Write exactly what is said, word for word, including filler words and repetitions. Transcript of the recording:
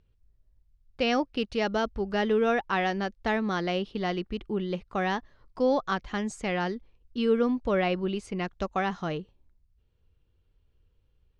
তেওঁক কেতিয়াবা পুগালুৰৰ আৰানাত্তাৰ মালাই শিলালিপিত উল্লেখ কৰা কৌআথান চেৰাল ইৰুম্পোৰাই বুলি চিনাক্ত কৰা হয়।